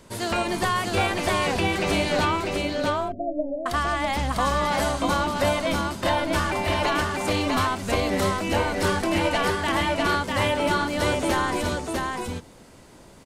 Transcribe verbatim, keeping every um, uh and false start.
Soon as I get there, get along, get along. I hold my baby, love my baby, I see my baby, love my baby, got to have my baby on the other side.